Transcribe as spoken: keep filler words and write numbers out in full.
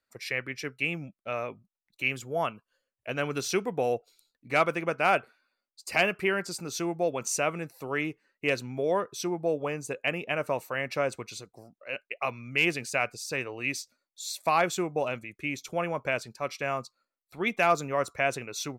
for championship game uh, games won. And then with the Super Bowl, you got to think about that. ten appearances in the Super Bowl, went seven and three. He has more Super Bowl wins than any N F L franchise, which is an amazing stat to say the least. Five Super Bowl M V Ps, twenty-one passing touchdowns, three thousand yards passing in the Super